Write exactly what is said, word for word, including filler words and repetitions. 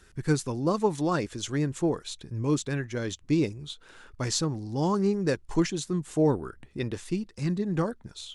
because the love of life is reinforced in most energized beings by some longing that pushes them forward in defeat and in darkness.